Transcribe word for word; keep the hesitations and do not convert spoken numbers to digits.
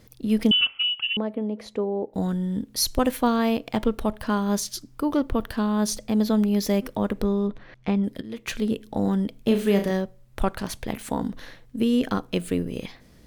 You can Migrant Next Door on Spotify, Apple Podcasts, Google Podcasts, Amazon Music, Audible, and literally on every other podcast platform. We are everywhere.